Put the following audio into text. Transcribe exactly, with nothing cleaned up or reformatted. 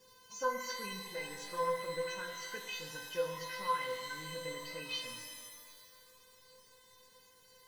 Some screenplay is drawn from the transcriptions of Jones' trial and rehabilitation.